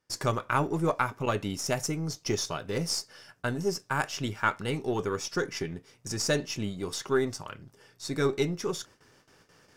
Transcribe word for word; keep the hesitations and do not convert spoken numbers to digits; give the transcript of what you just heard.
come out of your Apple I D settings just like this, and this is actually happening, or the restriction is essentially your screen time. So go into your